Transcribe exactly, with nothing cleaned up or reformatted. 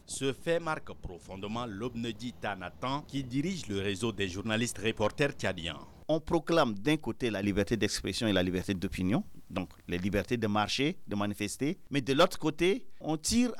Ce fait marque profondément l'Obnedi Tanatan qui dirige le réseau des journalistes reporters tchadiens. On proclame d'un côté la liberté d'expression et la liberté d'opinion, donc les libertés de marcher, de manifester, mais de l'autre côté, on tire